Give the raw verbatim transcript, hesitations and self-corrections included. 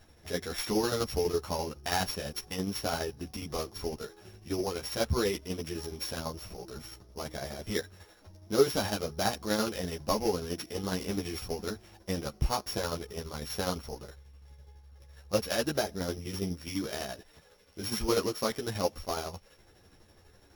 that are stored in a folder called Assets inside the Debug folder. You'll want to separate images and sounds folders like I have here. Notice I have a background and a bubble image in my images folder and a pop sound in my sound folder. Let's add the background using View Add. This is what it looks like in the help file.